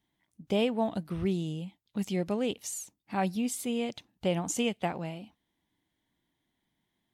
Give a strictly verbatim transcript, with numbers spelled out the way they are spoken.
they won't agree with your beliefs. How you see it, they don't see it that way.